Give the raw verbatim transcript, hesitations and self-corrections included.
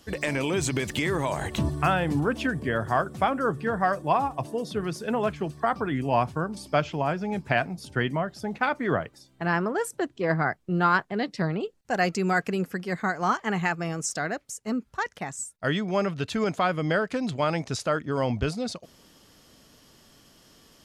And Elizabeth Gearhart. I'm Richard Gearhart, founder of Gearhart Law, a full-service intellectual property law firm specializing in patents, trademarks, and copyrights. And I'm Elizabeth Gearhart, not an attorney, but I do marketing for Gearhart Law, and I have my own startups and podcasts. Are you one of the two in five Americans wanting to start your own business?